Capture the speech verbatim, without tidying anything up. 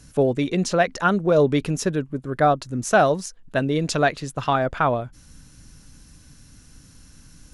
For the intellect and will be considered with regard to themselves, then the intellect is the higher power.